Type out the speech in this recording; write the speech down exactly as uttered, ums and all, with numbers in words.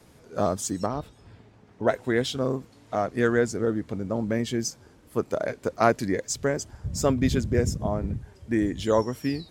uh, sea bath, recreational uh, areas where we put down benches for to, to add to the express. Some beaches based on the geography